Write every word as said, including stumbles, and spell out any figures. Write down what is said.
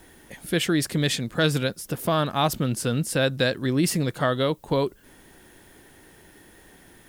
Fisheries Commission President Stefan Osmundsson said that releasing the cargo, quote,